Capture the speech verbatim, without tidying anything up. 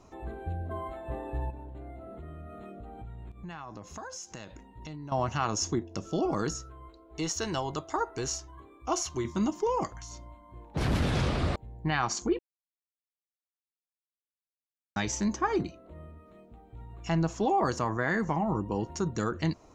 Now the first step in knowing how to sweep the floors is to know the purpose of sweeping the floors. Now sweep nice and tidy, and the floors are very vulnerable to dirt and